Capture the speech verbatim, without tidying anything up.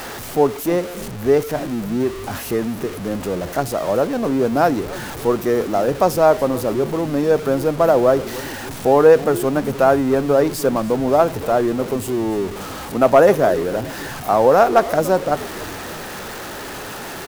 ¿Por qué deja vivir a gente dentro de la casa? Ahora ya no vive nadie, porque la vez pasada cuando salió por un medio de prensa en Paraguay, pobre persona que estaba viviendo ahí se mandó mudar, que estaba viviendo con su una pareja ahí, ¿verdad? Ahora la casa está